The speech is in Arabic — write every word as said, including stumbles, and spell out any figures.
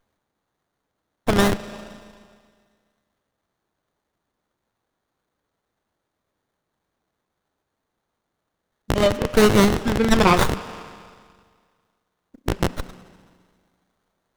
تمام. خلاص اوكي، يعني من ضمن العشرة.